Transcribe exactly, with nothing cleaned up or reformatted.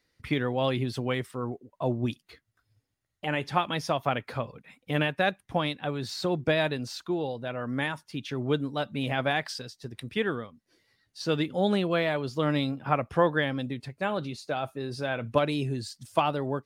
computer while he was away for a week. And I taught myself how to code. And at that point, I was so bad in school that our math teacher wouldn't let me have access to the computer room. So the only way I was learning how to program and do technology stuff is that a buddy whose father worked